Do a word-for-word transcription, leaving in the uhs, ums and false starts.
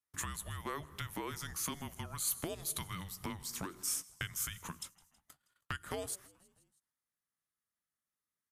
without devising some of the response to those, those threats in secret. Because